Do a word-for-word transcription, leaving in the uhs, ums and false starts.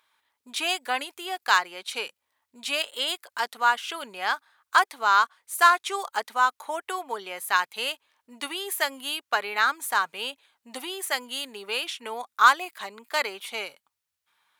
જે ગણિતીય કાર્ય છે જે એક અથવા શૂન્ય અથવા સાચું અથવા ખોટું મૂલ્ય સાથે દ્વિસંગી પરિણામ સામે દ્વિસંગી નિવેશનું આલેખન કરે છે.